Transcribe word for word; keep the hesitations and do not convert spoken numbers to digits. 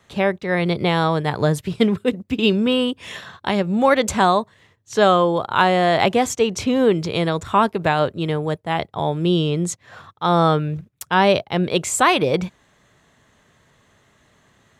character in it now, and that lesbian would be me. I have more to tell. So I, uh, I guess stay tuned, and I'll talk about, you know, what that all means. Um, I am excited